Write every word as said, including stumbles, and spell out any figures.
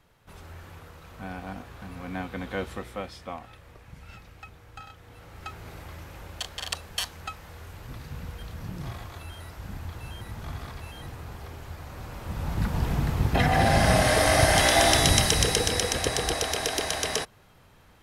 Uh, and we're now going to go for a first start.